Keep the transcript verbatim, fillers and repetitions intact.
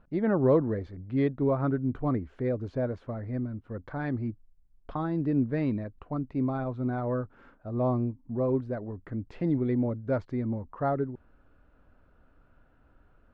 Even a road racer geared to one hundred twenty failed to satisfy him, and for a time he pined in vain at twenty miles an hour along roads that were continually more dusty and more crowded.